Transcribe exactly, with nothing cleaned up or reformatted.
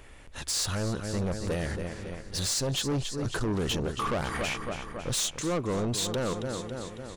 That silent thing up there is essentially a collision, a crash, a struggle in stone.